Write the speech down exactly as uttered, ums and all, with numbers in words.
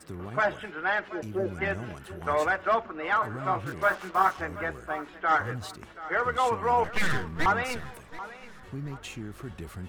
the right questions way, and answers, please, kids. No so let's open the out and question box and get things started. Honesty, here we go with roll. Money. We may cheer for different